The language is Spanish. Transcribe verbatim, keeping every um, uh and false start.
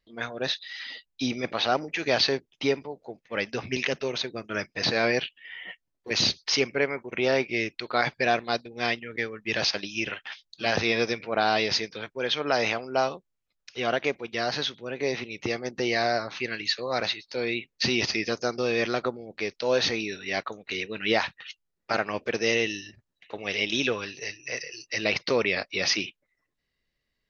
mejores. Y me pasaba mucho que hace tiempo, como por ahí dos mil catorce, cuando la empecé a ver, pues siempre me ocurría de que tocaba esperar más de un año que volviera a salir la siguiente temporada y así. Entonces por eso la dejé a un lado. Y ahora que pues ya se supone que definitivamente ya finalizó, ahora sí estoy, sí, estoy tratando de verla como que todo de seguido, ya como que, bueno, ya, para no perder el, como el, el hilo, el, el- el- el- la historia y así.